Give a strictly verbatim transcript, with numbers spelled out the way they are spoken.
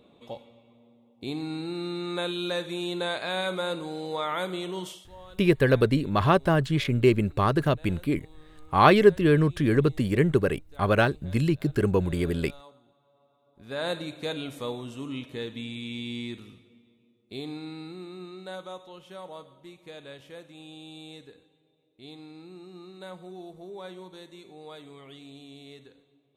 இந்திய தளபதி மகாதாஜி ஷிண்டேவின் பாதுகாப்பின் கீழ் ஆயிரத்து எழுநூற்று எழுபத்தி இரண்டு வரை அவரால் தில்லிக்கு திரும்ப முடியவில்லை. إنه هو يبدئ ويعيد